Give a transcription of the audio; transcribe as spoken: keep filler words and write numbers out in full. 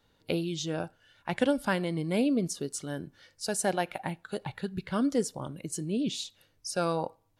Asia. I couldn't find any name in Switzerland. So I said, like, I could I could become this one. It's a niche. So